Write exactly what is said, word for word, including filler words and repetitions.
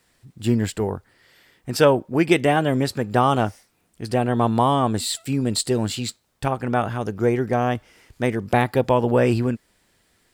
junior store. And so we get down there, Miss McDonough is down there. My mom is fuming still, and she's talking about how the grader guy made her back up all the way. He went